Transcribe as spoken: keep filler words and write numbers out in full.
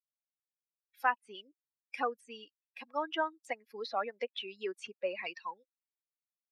發展、購置及安裝政府所用的主要設備系統。